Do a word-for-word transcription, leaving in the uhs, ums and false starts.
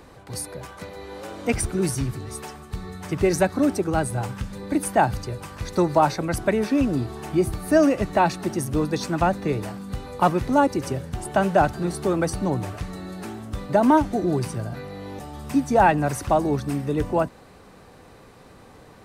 выпуска. Эксклюзивность. Теперь закройте глаза. Представьте, что в вашем распоряжении есть целый этаж пятизвездочного отеля, а вы платите стандартную стоимость номера. Дома у озера, идеально расположены недалеко от